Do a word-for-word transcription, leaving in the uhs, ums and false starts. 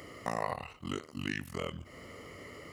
Ah, leave then.